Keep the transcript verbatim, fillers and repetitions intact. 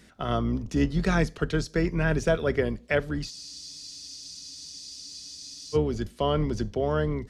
Um, did you guys participate in that? Is that like an every... Oh, was it fun? Was it boring?